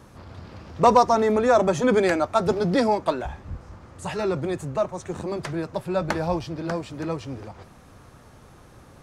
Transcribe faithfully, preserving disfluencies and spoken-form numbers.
بابا عطاني مليار باش نبني انا قادر نديه ونقلعه. صح لا لا بنيت الدار باسكو خممت بلي طفله بلي ها واش ندير لها واش ندير لها واش ندير لها.